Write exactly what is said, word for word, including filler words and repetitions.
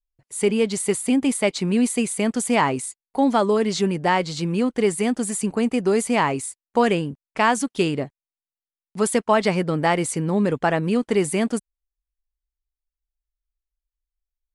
seria de sessenta e sete mil e seiscentos reais, com valores de unidade de mil trezentos e cinquenta e dois reais. Porém, caso queira, você pode arredondar esse número para mil trezentos